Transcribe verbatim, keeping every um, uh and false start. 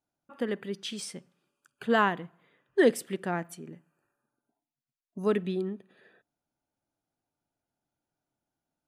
faptele precise, clare, nu explicațiile. Vorbind,